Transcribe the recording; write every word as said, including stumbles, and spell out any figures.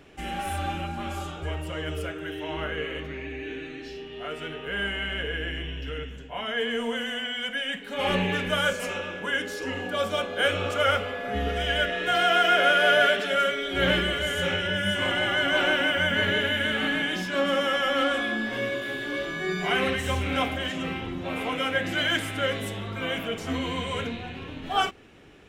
Once I am sacrificed as an angel, I will become that which does not enter the imagination. I will become nothing for non-existence, play the tune.